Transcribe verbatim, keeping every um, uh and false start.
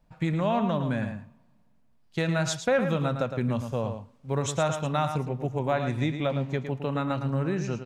ταπεινώνομαι και να σπέβδω να ταπεινωθώ μπροστά στον άνθρωπο που έχω βάλει δίπλα μου και που τον αναγνωρίζω